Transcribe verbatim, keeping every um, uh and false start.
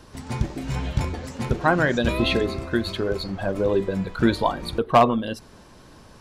The primary beneficiaries of cruise tourism have really been the cruise lines. The problem is